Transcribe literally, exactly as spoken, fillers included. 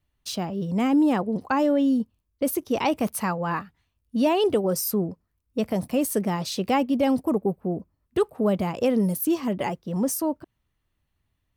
shaye na miyagun ƙwayoyi da suke aikatawa, yayin da wasu yakan kai su ga shiga gidan kurkuku duk kuwa da irin nasihar da ake musu.